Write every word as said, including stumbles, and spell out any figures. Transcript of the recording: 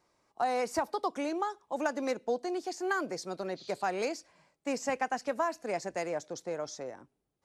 Ε, σε αυτό το κλίμα, ο Βλαντιμίρ Πούτιν είχε συνάντηση με τον επικεφαλής της ε, κατασκευάστριας εταιρείας του στη Ρωσία.